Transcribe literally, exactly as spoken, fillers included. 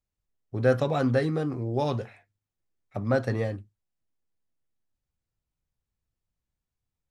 وده طبعا دايما وواضح عامة يعني.